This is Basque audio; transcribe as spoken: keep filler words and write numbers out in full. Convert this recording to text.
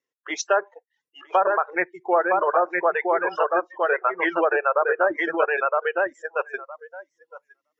pistak ipar magnetikoaren noranzkoarekin noranzkoaren angeluaren arabera, angeluaren arabera izendatzen.